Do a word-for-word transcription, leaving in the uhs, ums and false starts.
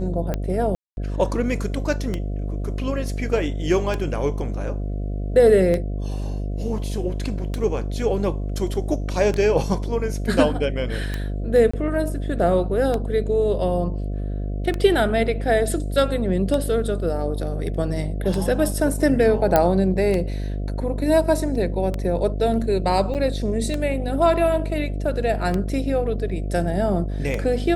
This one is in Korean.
것 같아요. 어, 그러면 그 똑같은 그, 그 플로렌스 퓨가 이 영화도 나올 건가요? 네네. 어, 진짜 어떻게 못 들어봤지? 어, 나 저 저 꼭 봐야 돼요. 플로렌스 퓨 나온다면은. 네, 플로렌스 퓨 나오고요. 그리고 어, 캡틴 아메리카의 숙적인 윈터 솔저도 나오죠, 이번에. 그래서 아, 세바스찬 스탠 배우가 그렇군요. 나오는데 그렇게 생각하시면 될 것 같아요. 어떤 그 마블의 중심에 있는 화려한 캐릭터들의 안티 히어로들이 있잖아요. 그 네. 히어